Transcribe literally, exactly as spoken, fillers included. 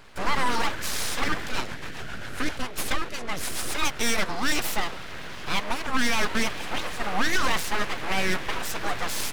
literally like soaking, freaking soaking the shit out of Lisa. And literally I read Freaking Real on the grave, basically just